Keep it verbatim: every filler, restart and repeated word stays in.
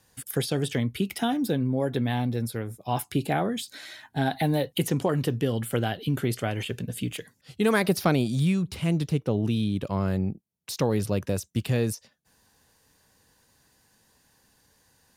for service during peak times and more demand in sort of off-peak hours, uh, and that it's important to build for that increased ridership in the future. You know, Mac, it's funny. You tend to take the lead on stories like this because